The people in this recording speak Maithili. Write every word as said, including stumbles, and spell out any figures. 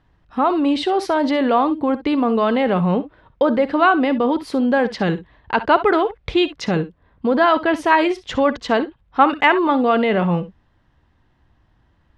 हम मीशोसँ जे लॉन्ग कुर्ती मँगौने रहौँ ओ देखबामे बहुत सुन्दर छल आ कपड़ो ठीक छल, मुदा ओकर साइज छोट छल। हम एम मँगौने रहौँ।